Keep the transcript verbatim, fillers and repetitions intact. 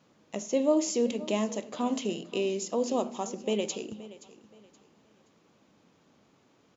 A civil suit against a county is also a possibility.